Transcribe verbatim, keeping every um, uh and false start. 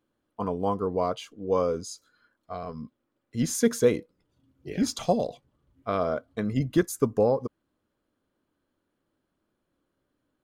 on a longer watch was um, he's six eight. Yeah. He's tall. Uh, and he gets the ball.